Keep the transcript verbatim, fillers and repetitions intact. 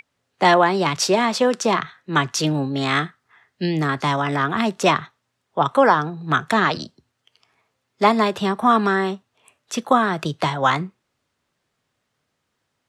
台湾夜市仔小食嘛真有名，毋若台湾人爱食，外国人嘛喜意。咱来听看卖，即寡伫台湾。